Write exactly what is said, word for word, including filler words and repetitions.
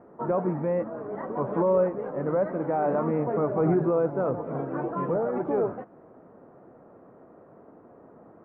Dopey vent for Floyd and the rest of the guys. I mean, for, for Hublot itself. Where are you?